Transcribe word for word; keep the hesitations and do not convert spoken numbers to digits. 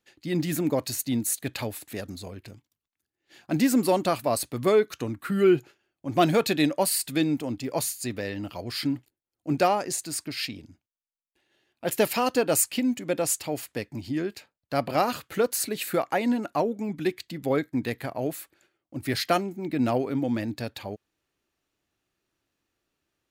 die in diesem Gottesdienst getauft werden sollte. An diesem Sonntag war es bewölkt und kühl, und man hörte den Ostwind und die Ostseewellen rauschen, und da ist es geschehen. Als der Vater das Kind über das Taufbecken hielt, da brach plötzlich für einen Augenblick die Wolkendecke auf, und wir standen genau im Moment der Taufe.